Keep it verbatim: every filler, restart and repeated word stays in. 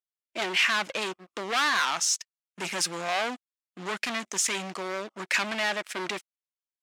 and have a blast because we're all working at the same goal. We're coming at it from different